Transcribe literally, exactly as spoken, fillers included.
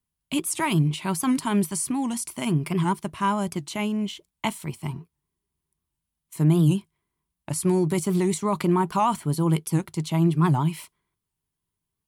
It's strange how sometimes the smallest thing can have the power to change everything. For me, a small bit of loose rock in my path was all it took to change my life.